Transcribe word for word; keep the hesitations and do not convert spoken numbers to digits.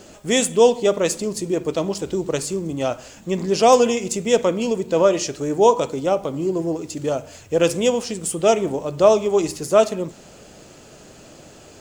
Весь долг я простил тебе, потому что ты упросил меня. Не надлежало ли и тебе помиловать товарища твоего, как и я помиловал и тебя? И разгневавшись, государь его отдал его истязателям,